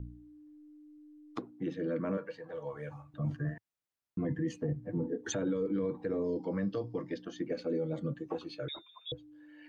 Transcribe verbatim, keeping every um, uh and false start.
Y es el hermano del presidente del gobierno. Entonces, muy triste. Es muy, o sea, lo, lo, te lo comento porque esto sí que ha salido en las noticias y se ha visto.